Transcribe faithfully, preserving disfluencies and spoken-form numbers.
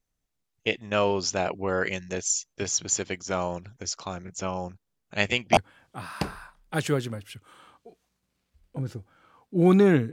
it knows that we're in this this specific zone, this climate zone. And I think be- 아, 아쉬워하지 마십시오. 어, 오늘